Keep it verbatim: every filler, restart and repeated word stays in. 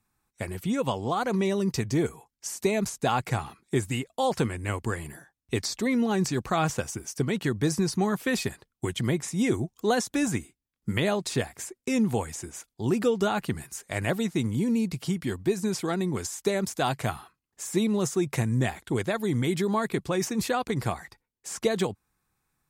And if you have a lot of mailing to do, Stamps dot com is the ultimate no-brainer. It streamlines your processes to make your business more efficient, which makes you less busy. Mail checks, invoices, legal documents, and everything you need to keep your business running with Stamps dot com. Seamlessly connect with every major marketplace and shopping cart. Schedule